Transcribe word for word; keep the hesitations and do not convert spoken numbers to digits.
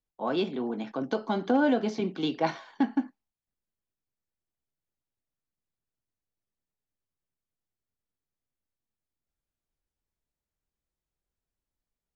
Hoy es lunes, con, to- con todo lo que eso implica.